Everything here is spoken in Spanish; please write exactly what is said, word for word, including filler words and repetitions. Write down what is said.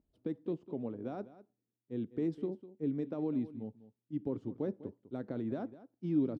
aspectos como la edad, el peso, el metabolismo y, por supuesto, la calidad y duración